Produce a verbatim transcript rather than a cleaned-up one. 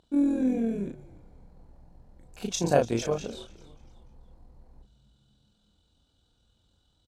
Mm. Kitchens have dishwashers.